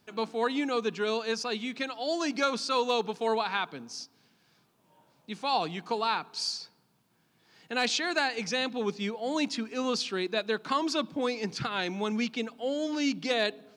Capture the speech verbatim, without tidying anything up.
before. You know the drill. It's like you can only go so low before what happens? You fall, you collapse. And I share that example with you only to illustrate that there comes a point in time when we can only get